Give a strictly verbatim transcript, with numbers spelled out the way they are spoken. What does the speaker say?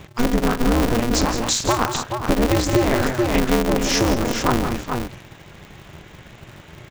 I do not know the exact spot, but it is there, and you will surely find me.